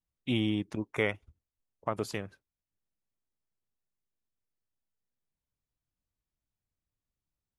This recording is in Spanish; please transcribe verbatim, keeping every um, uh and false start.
¿Y tú qué? ¿Cuántos tienes?